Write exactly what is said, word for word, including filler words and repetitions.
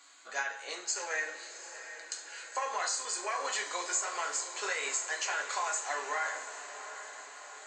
got into it. Furthermore, Susie, why would you go to someone's place and try to cause a riot?